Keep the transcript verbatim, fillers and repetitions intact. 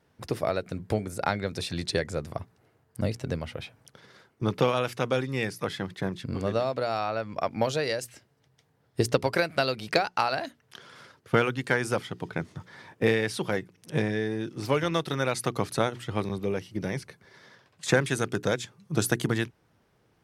punktów, ale ten punkt z Anglią to się liczy jak za dwa. No i wtedy masz osiem. No to, ale w tabeli nie jest osiem, chciałem ci powiedzieć. No dobra, ale może jest. Jest to pokrętna logika, ale... Twoja logika jest zawsze pokrętna. E, słuchaj, e, zwolniono trenera Stokowca, przychodząc do Lechii Gdańsk. Chciałem cię zapytać, to jest taki będzie